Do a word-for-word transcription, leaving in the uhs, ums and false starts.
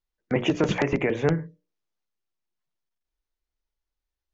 Mačči d taṣebḥit igerrzen?